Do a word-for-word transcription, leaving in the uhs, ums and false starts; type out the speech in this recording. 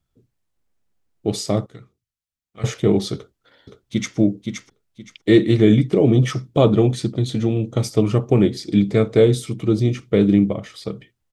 Osaka, acho que é Osaka, que tipo, que tipo, que tipo, e- ele é literalmente o padrão que você pensa de um castelo japonês. Ele tem até a estruturazinha de pedra embaixo, sabe?